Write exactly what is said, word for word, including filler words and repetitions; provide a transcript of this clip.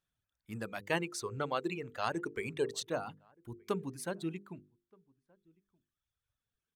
இந்த மெக்கானிக் சொன்ன மாதிரி என் காருக்கு பெயிண்ட் அடிச்சுட்டா புத்தம் புதுசா ஜொலிக்கும்.